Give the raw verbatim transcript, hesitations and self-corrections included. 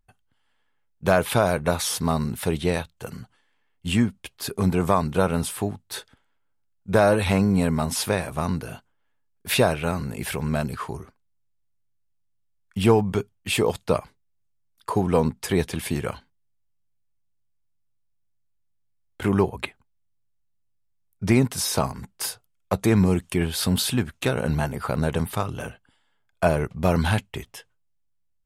Där färdas man förgäten, djupt under vandrarens fot. Där hänger man svävande, fjärran ifrån människor. Jobb tjugoåtta, kolon tre till fyra. Prolog. Det är inte sant att det mörker som slukar en människa när den faller är barmhärtigt.